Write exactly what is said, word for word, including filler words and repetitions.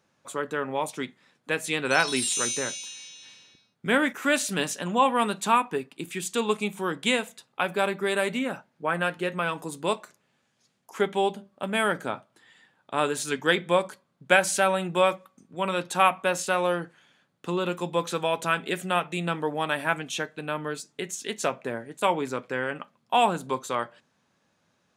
right there in Wall Street. That's the end of that lease right there. Merry Christmas, and while we're on the topic, if you're still looking for a gift, I've got a great idea. Why not get my uncle's book, Crippled America? Uh, this is a great book, best-selling book, one of the top bestseller political books of all time, if not the number one. I haven't checked the numbers. It's, it's up there. It's always up there, and all his books are.